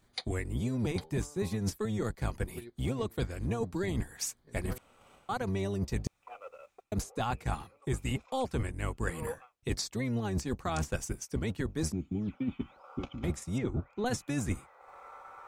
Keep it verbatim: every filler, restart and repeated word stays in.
When you make decisions for your company, you look for the no-brainers. And if auto-mailing to stamps dot com is the ultimate no-brainer. It streamlines your processes to make your business more efficient, which makes you less busy.